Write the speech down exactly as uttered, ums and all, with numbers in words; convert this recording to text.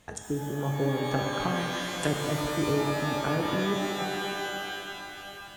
at speaking mahoney dot com. That's S P A C I E